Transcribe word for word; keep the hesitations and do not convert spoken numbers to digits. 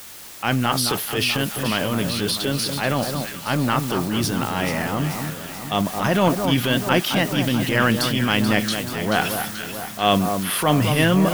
I'm not sufficient for my own existence. I don't, I'm not the reason I am. Um, I don't even, I can't even guarantee my next breath. Um, from him,